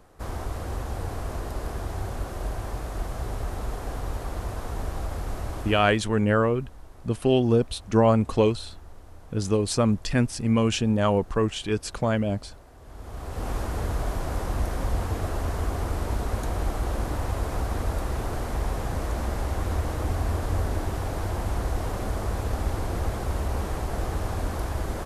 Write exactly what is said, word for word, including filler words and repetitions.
The eyes were narrowed, the full lips drawn close, as though some tense emotion now approached its climax.